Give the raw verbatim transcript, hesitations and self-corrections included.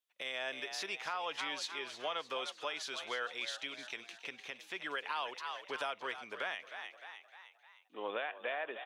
And City College is, is one of those places where a student can, can, can figure it out without breaking the bank. Well, that that is